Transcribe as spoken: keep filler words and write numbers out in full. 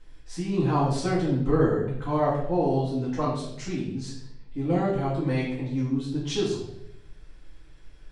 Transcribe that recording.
Seeing how a certain bird carved holes in the trunks of trees, he learned how to make and use the chisel.